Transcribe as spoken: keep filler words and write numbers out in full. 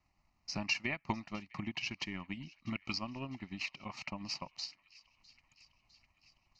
Sein Schwerpunkt war die politische Theorie mit besonderem Gewicht auf Thomas Hobbes.